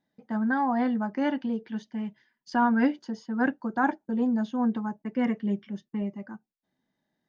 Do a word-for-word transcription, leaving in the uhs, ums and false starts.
Sõidetav Nõo-Elva kergliiklustee saame ühtsesse võrku Tartu linna suunduvate kergliiklusteedega.